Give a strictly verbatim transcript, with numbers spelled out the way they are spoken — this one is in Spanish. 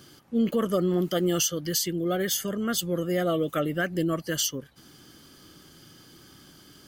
Un cordón montañoso de singulares formas bordea la localidad de norte a sur.